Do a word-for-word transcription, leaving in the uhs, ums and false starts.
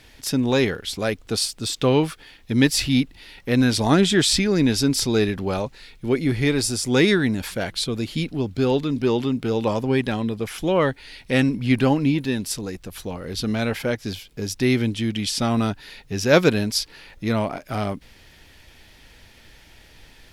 It's in layers. Like the, the stove emits heat, and as long as your ceiling is insulated well, what you hit is this layering effect. So the heat will build and build and build all the way down to the floor, and you don't need to insulate the floor. As a matter of fact, as, as Dave and Judy's sauna is evidence, you know, uh,